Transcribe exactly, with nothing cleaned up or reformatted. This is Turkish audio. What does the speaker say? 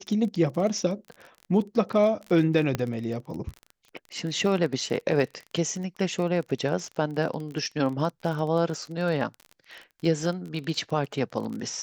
etkinlik yaparsak mutlaka önden ödemeli yapalım. Şimdi şöyle bir şey, evet kesinlikle şöyle yapacağız. Ben de onu düşünüyorum. Hatta havalar ısınıyor ya. Yazın bir beach party yapalım biz.